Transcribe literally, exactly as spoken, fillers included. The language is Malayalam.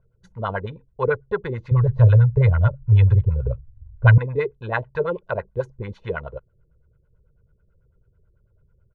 നാഡി ഒരൊറ്റ പേശിയുടെ ചലനത്തെയാണ് നിയന്ത്രിക്കുന്നത്. കണ്ണിന്റെ ലാറ്ററൽ റെക്ടസ് പേശിയാണത്.